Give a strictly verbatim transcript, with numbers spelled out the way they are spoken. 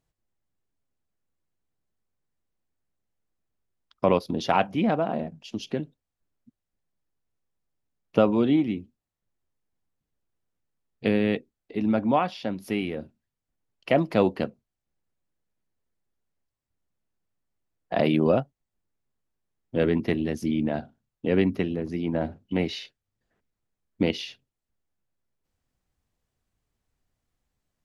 خلاص مش هعديها بقى يعني، مش مشكلة. طب قولي لي، آه المجموعة الشمسية كم كوكب؟ ايوه. يا بنت اللذينة، يا بنت اللذينة، ماشي. ماشي.